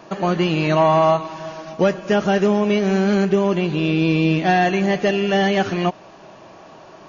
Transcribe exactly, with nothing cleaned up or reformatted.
قديرا واتخذوا من دونه آلهة لا يخلقون